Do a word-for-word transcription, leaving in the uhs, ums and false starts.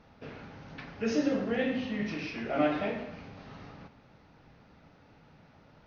This is a really huge issue, and I think